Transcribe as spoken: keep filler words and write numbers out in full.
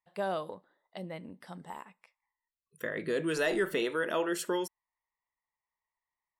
go and then come back. Very good. Was that your favorite Elder Scrolls?